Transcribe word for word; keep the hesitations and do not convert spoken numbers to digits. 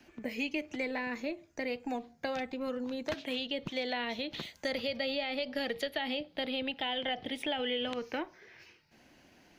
दही घेतलेला आहे, तर एक मोठं वाटी भरून मी इथं दही घेतलेला आहे। तर हे दही आहे घरचंच आहे, तर हे मी काल रात्रीच लावलेलं होतं।